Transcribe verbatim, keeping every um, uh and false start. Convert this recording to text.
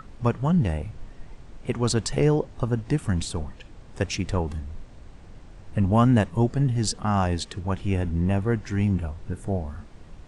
But one day, it was a tale of a different sort that she told him, and one that opened his eyes to what he had never dreamed of before.